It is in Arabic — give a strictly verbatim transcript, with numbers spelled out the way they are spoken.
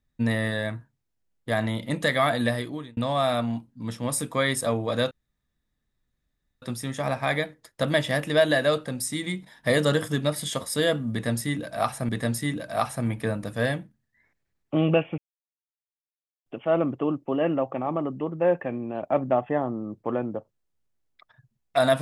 ان يعني انت يا جماعه اللي هيقول ان هو م- مش ممثل كويس او اداء التمثيل مش احلى حاجه، طب ماشي هات لي بقى اللي اداؤه التمثيلي هيقدر يخدم نفس الشخصيه بتمثيل احسن بتمثيل احسن من كده، انت فاهم؟ مم، بس فعلا بتقول فلان لو كان عمل الدور ده كان ابدع فيه عن فلان ده. انا